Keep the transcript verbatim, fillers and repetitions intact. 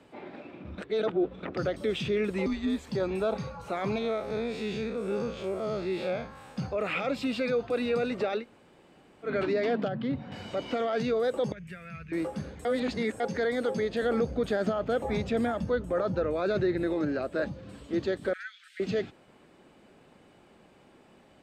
वो protective shield दी हुई है इसके अंदर, सामने है, और हर शीशे के ऊपर ये वाली जाली कर दिया गया ताकि पत्थरबाजी होवे तो बच जाए आदमी। अभी जो बात करेंगे तो पीछे का लुक कुछ ऐसा आता है। पीछे में आपको एक बड़ा दरवाज़ा देखने को मिल जाता है, ये चेक कर रहे हैं। पीछे